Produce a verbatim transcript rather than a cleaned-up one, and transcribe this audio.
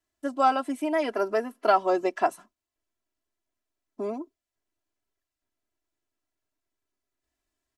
veces voy a la oficina y otras veces trabajo desde casa. ¿Mm?